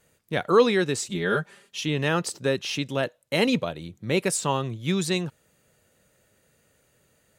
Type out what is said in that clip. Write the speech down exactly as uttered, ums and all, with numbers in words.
Yeah, earlier this year, she announced that she'd let anybody make a song using